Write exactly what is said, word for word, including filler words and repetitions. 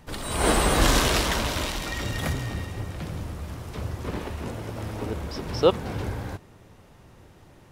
Zip, zip, zip.